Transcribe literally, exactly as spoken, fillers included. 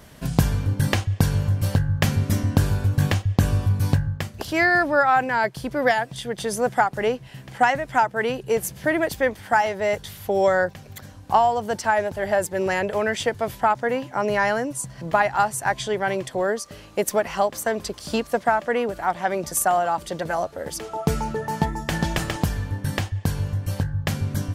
Here we're on uh, Keeper Ranch, which is the property, private property. It's pretty much been private for all of the time that there has been land ownership of property on the islands. By us actually running tours, it's what helps them to keep the property without having to sell it off to developers.